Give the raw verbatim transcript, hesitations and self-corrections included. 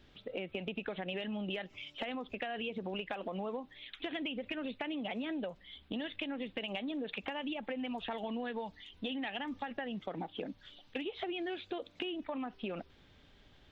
eh, científicos a nivel mundial, sabemos que cada día se publica algo nuevo. Mucha gente dice, es que nos están engañando. Y no es que nos estén engañando, es que cada día aprendemos algo nuevo y hay una gran falta de información. Pero ya sabiendo esto, ¿qué información